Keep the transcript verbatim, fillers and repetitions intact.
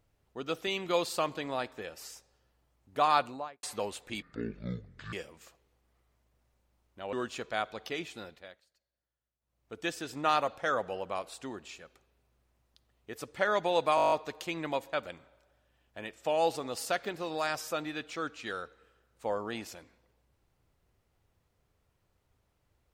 where the theme goes something like this: God likes those people who give. Now, a stewardship application in the text, but this is not a parable about stewardship. It's a parable about the kingdom of heaven, and it falls on the second to the last Sunday of the church year for a reason.